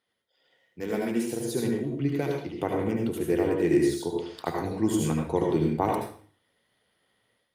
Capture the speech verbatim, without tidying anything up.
Nell'amministrazione pubblica, il Parlamento federale tedesco ha concluso un accordo in par